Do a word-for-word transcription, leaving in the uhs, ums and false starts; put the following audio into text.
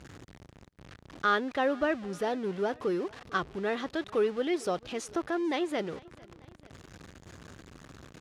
আন কাৰোবাৰ বোজা নোলোৱাকৈও আপোনাৰ হাতত কৰিবলৈ যথেষ্ট কাম নাই জানো?